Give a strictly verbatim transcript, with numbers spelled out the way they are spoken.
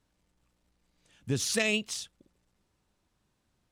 The Saints